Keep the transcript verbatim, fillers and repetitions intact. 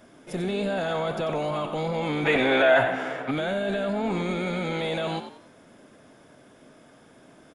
مثلها وترهقهم ذلة ما لهم